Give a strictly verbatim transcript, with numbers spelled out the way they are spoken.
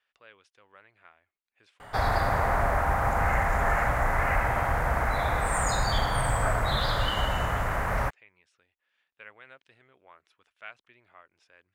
Play was still running high. His simultaneously that I went up to him at once with a fast-beating heart and said,